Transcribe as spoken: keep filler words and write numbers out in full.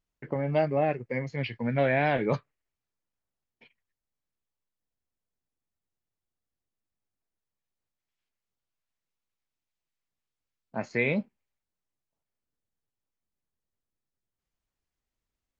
Recomendando algo, tenemos que me recomendado de algo. ¿Así?